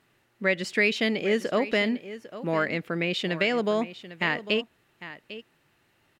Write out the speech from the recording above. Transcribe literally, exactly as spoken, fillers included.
Registration, Registration is open. Is open. More information More available information at eight. At eight.